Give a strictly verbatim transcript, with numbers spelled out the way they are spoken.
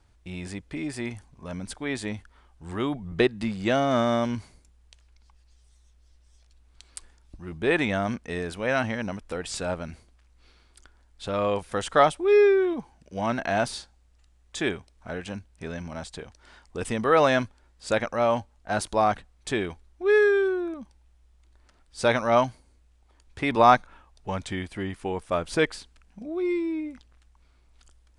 Easy peasy, lemon squeezy. Rubidium. Rubidium is way down here, number thirty-seven. So first cross, woo! one s two. Hydrogen, helium, one s two. Lithium, beryllium, second row, S block, two. Woo! Second row, P block, one, two, three, four, five, six. Wee!